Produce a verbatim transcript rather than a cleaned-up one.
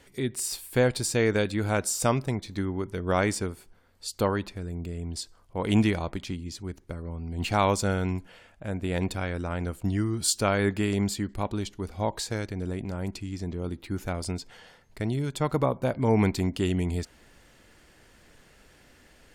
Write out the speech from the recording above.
It's fair to say that you had something to do with the rise of storytelling games or indie R P Gs with Baron Münchhausen and the entire line of new style games you published with Hogshead in the late nineties and the early two thousands. Can you talk about that moment in gaming history?